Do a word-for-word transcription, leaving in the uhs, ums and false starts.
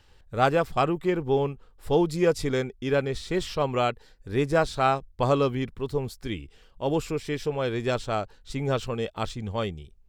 রাজা ফারুকের বোন ফৌজিয়া ছিলেন ইরানের শেষ সম্রাট রেজা শাহ পাহলভীর প্রথম স্ত্রী। অবশ্য সে সময় রেজা শাহ সিংহাসনে আসীন হয়নি